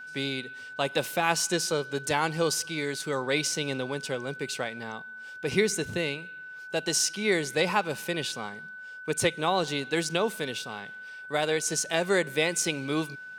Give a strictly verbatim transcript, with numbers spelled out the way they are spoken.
speed, like the fastest of the downhill skiers who are racing in the Winter Olympics right now. But here's the thing, that the skiers, they have a finish line. With technology, there's no finish line. Rather, it's this ever-advancing movement